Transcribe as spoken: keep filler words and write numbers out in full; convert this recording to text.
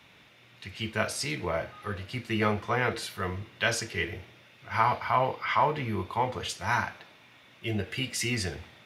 to keep that seed wet or to keep the young plants from desiccating. How, how, how do you accomplish that in the peak season